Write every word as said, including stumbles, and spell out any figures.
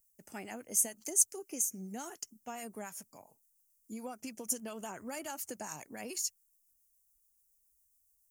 to point out is that this book is not biographical. You want people to know that right off the bat, right?